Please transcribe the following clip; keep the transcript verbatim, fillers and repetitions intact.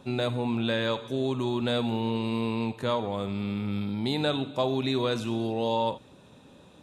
إنهم ليقولون منكرا من القول وزورا.